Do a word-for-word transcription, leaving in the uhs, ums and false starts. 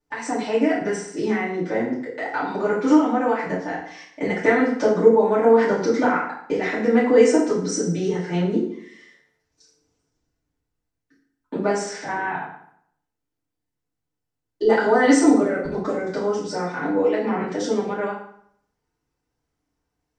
احسن حاجه، بس يعني فاهم، ما جربتوش غير مره واحده، فانك تعمل التجربه مره واحده وتطلع الى حد ما كويسه بتتبسط بيها، فاهمني؟ بس ف لا، هو انا لسه مجرب ما قررتهاش بصراحه، انا بقول لك ما عملتهاش الا مره واحده.